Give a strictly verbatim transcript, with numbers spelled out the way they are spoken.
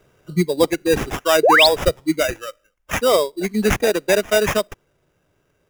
Some people look at this, subscribe to it, all the stuff you guys are up to. So, you can just go to Better Photoshop.